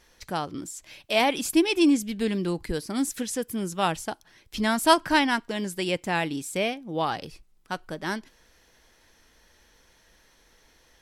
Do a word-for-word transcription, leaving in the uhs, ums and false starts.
kaldınız. Eğer istemediğiniz bir bölümde okuyorsanız, fırsatınız varsa, finansal kaynaklarınız da yeterliyse, vay, hakikaten